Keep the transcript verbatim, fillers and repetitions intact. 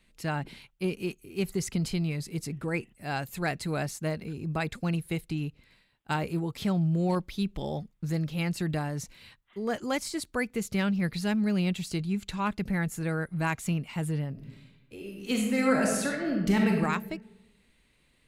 Uh, if this continues, it's a great uh, threat to us that by twenty fifty, uh, it will kill more people than cancer does. Let, let's just break this down here because I'm really interested. You've talked to parents that are vaccine hesitant. Is there a certain demographic